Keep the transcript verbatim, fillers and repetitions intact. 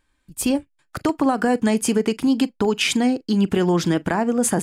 Те, кто полагают найти в этой книге точное и непреложное правило создания